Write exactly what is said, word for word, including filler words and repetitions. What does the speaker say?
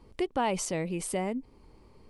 "Goodbye, sir," he said.